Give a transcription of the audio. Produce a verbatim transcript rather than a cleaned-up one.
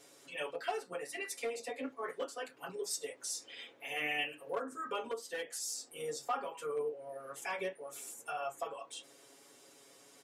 You know, because when it's in its case, taken apart, it looks like a bundle of sticks. And a word for a bundle of sticks is fagotto, or faggot, or uh, fagot.